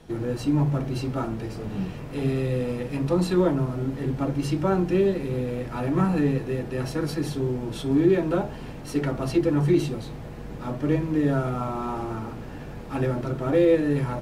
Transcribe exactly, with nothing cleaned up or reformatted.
Le decimos participantes. Eh, entonces, bueno, el, el participante, eh, además de, de, de hacerse su, su vivienda, se capacita en oficios, aprende a, a levantar paredes, a